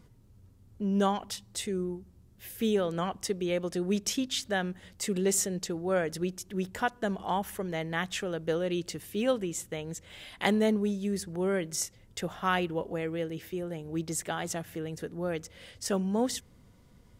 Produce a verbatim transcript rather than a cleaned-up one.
not to feel, not to be able to. We teach them to listen to words. We, we cut them off from their natural ability to feel these things, and then we use words to hide what we're really feeling. We disguise our feelings with words. So most